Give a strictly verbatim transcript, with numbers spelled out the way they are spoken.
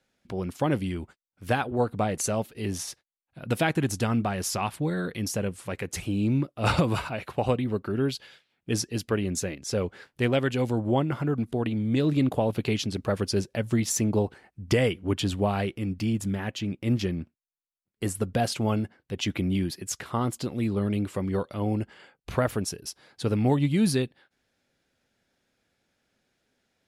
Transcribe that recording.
people in front of you, that work by itself is uh, the fact that it's done by a software instead of like a team of high quality recruiters is is pretty insane. So they leverage over one hundred forty million qualifications and preferences every single day, which is why Indeed's matching engine is the best one that you can use. It's constantly learning from your own preferences. So the more you use it,